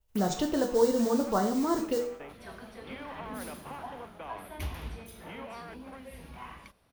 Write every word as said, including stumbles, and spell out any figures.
நஷ்டத்துல போயிருமோன்னு பயமா இருக்கு.